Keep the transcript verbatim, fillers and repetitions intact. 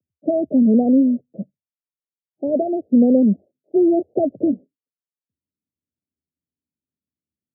陛下の名によって、あだなき者についを近づける。